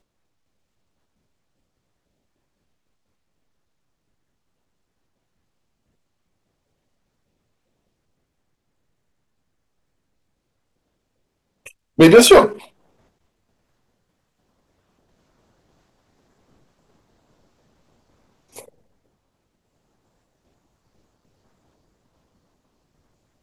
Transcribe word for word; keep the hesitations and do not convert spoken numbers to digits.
Mais bien sûr,